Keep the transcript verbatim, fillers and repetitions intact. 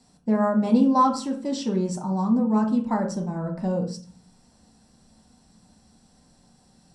There are many lobster fisheries along the rocky parts of our coast.